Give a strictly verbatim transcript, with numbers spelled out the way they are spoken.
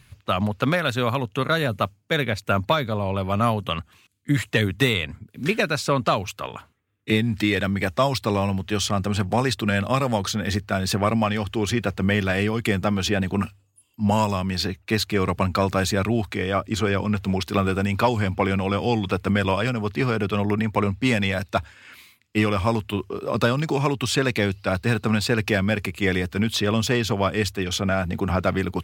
mutta meillä se on haluttu rajata pelkästään paikalla olevan auton yhteyteen. Mikä tässä on taustalla? En tiedä, mikä taustalla on, mutta jos saan tämmöisen valistuneen arvauksen esittää, niin se varmaan johtuu siitä, että meillä ei oikein tämmöisiä niin kuin maalaamisen Keski-Euroopan kaltaisia ruuhkia ja isoja onnettomuustilanteita niin kauhean paljon ole ollut, että meillä on ajoneuvotihoedot on ollut niin paljon pieniä, että ei ole haluttu, tai on niin kuin haluttu selkeyttää, tehdä tämmöinen selkeä merkkikieli, että nyt siellä on seisova este, jossa nämä niin kuin hätävilkut